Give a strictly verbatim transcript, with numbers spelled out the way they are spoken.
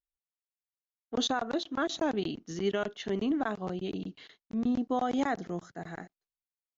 مشوش مشوید زیرا چنین وقایعی میباید رخ دهد